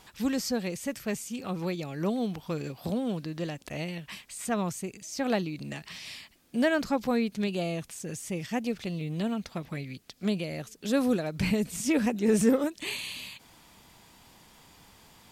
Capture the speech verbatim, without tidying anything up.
Vous le saurez cette fois-ci en voyant l'ombre ronde de la Terre s'avancer sur la Lune. quatre-vingt-treize virgule huit mégahertz, c'est Radio Pleine Lune, quatre-vingt-treize virgule huit mégahertz, je vous le répète, sur Radio Zone.